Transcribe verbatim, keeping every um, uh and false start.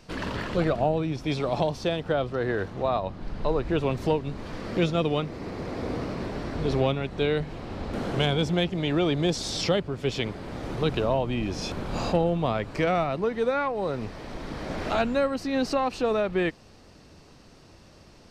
Look at all these. These are all sand crabs right here. Wow. Oh, look, here's one floating. Here's another one. There's one right there. Man, this is making me really miss striper fishing. Look at all these. Oh my God, look at that one. I've never seen a soft shell that big.